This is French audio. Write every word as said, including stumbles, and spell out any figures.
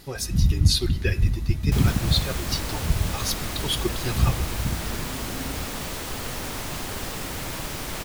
Acétylène solide a été détecté dans l'atmosphère de Titan par spectroscopie infrarouge.